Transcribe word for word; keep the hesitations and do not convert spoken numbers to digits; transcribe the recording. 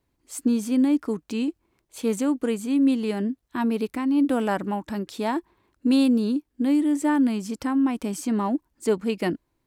स्निजिनै कौटि सेजौ ब्रैजि मिलियन आमेरिकानि डलार मावथांखिआ मेनि नैरोजा नैजिथाम मायथाइसिमाव जोबहैगोन।